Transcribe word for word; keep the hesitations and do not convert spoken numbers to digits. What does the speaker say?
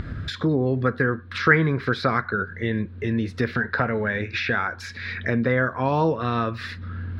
school, but they're training for soccer in in these different cutaway shots, and they are all of